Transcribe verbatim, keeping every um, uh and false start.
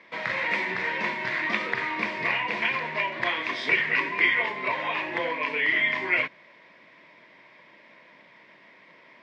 Sleeping, he don't know I'm gonna leave.